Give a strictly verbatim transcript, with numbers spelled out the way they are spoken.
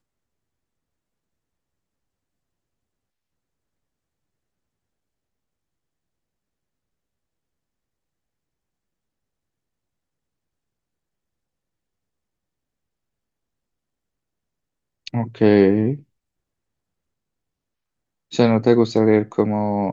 Ok. O sea, ¿no te gusta leer como